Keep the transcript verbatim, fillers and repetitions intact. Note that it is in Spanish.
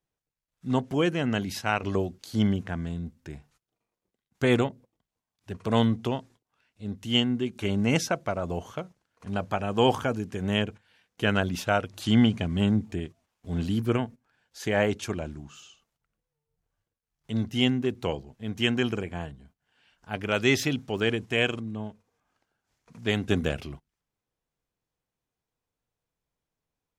no puede analizarlo químicamente, pero de pronto entiende que en esa paradoja, en la paradoja de tener que analizar químicamente un libro, se ha hecho la luz. Entiende todo, entiende el regaño, agradece el poder eterno de entenderlo.